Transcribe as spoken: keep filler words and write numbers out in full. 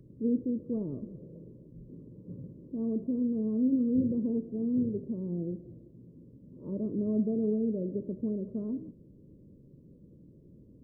three through twelve. So I will turn there. I'm going to read the whole thing because I don't know a better way to get the point across.